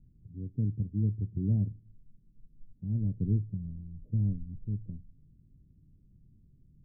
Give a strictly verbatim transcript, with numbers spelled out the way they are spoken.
Creo que el Partido Popular, a la Teresa, a la Jota,